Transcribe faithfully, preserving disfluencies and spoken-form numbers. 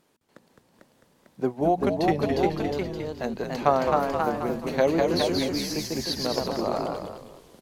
The war continued, and in time the wind carried the sweet, sickly smell of blood.